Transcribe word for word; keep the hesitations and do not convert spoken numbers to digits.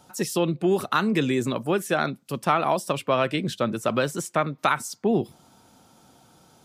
sich so ein Buch angelesen, obwohl es ja ein total austauschbarer Gegenstand ist, aber es ist dann das Buch.